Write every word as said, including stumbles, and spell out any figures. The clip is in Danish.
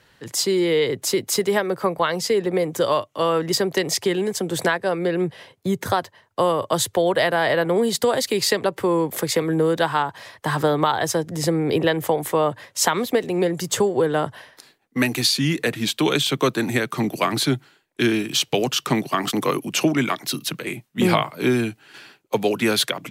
til, til, til det her med konkurrenceelementet og, og ligesom den skelne, som du snakker om mellem idræt og, og sport. Er der, er der nogle historiske eksempler på for eksempel noget, der har, der har været meget, altså ligesom en eller anden form for sammensmeltning mellem de to, eller... Man kan sige, at historisk så går den her konkurrence, øh, sportskonkurrencen går utrolig lang tid tilbage. Vi mm. har, øh, og hvor de har skabt